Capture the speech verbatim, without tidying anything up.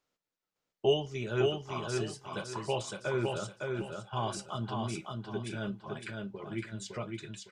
All the overpasses that cross over, over pass underneath the turn, the turn were reconstructed.